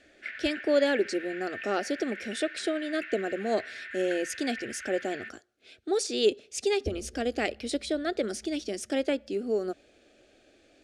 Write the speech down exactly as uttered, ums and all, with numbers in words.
健康である自分なのか、それとも拒食症になってまでも、えー、好きな人に好かれたいのか。もし好きな人に好かれたい、拒食症になっても好きな人に好かれたいっていう方の